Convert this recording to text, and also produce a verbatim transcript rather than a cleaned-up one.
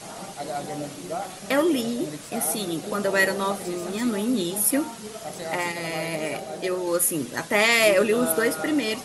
Eu li, assim, quando eu era novinha, no início, é, eu, assim, até eu li os dois primeiros,